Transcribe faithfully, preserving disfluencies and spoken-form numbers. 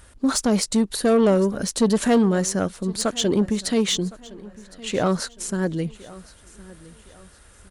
"Must I stoop so low as to defend myself from such an imputation?" she asked sadly.